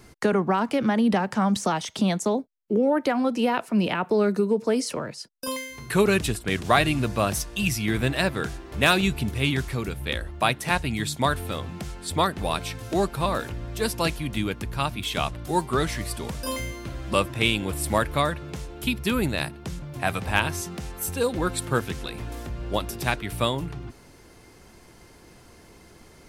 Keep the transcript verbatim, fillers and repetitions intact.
Go to rocketmoney.com slash cancel or download the app from the Apple or Google Play stores. Coda just made riding the bus easier than ever. Now you can pay your Coda fare by tapping your smartphone, smartwatch, or card, just like you do at the coffee shop or grocery store. Love paying with SmartCard? Keep doing that. Have a pass? Still works perfectly. Want to tap your phone?